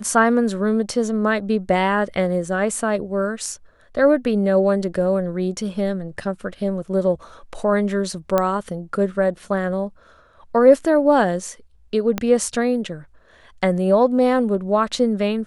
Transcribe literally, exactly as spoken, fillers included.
Simon's rheumatism might be bad and his eyesight worse. There would be no one to go and read to him and comfort him with little porringers of broth and good red flannel. Or if there was, it would be a stranger, and the old man would watch in vain